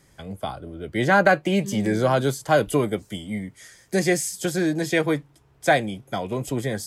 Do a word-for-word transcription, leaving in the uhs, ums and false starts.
想法，对不对？比如像他第一集的时候，他就是他有做一个比喻，那些就是那些会在你脑中出现的